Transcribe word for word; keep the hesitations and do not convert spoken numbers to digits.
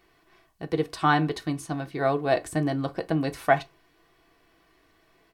a bit of time between some of your old works and then look at them with fresh